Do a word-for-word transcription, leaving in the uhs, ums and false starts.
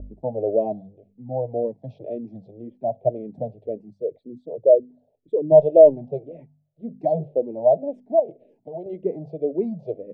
in Formula One, more and more efficient engines and new stuff coming in twenty twenty-six, and you sort of go, you sort of nod along and think, yeah, you go Formula One, that's great. But when you get into the weeds of it,